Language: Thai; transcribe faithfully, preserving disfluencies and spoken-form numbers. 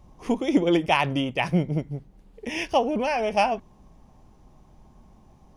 อุ้ยบริการดีจังขอบคุณมากเลยครับ